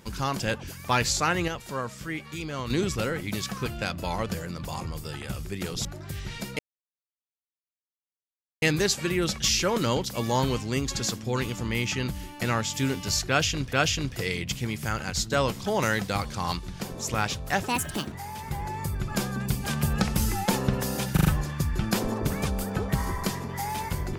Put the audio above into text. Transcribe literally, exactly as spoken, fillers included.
content by signing up for our free email newsletter. You can just click that bar there in the bottom of the uh, videos. And this video's show notes, along with links to supporting information in our student discussion discussion page, can be found at stella culinary dot com slash F S ten.